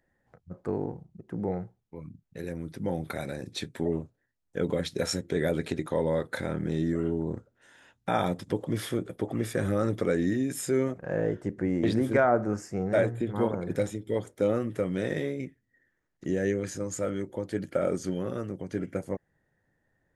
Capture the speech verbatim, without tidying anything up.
Ator muito bom. Pô, ele é muito bom, cara. Tipo, eu gosto dessa pegada que ele coloca meio. Ah, tô um pouco me, fu- um pouco me ferrando pra isso. É, e tipo, e Mas no final, ligado, assim, tá né? se impor- ele tá Malandro. se importando também. E aí você não sabe o quanto ele tá zoando, o quanto ele tá falando.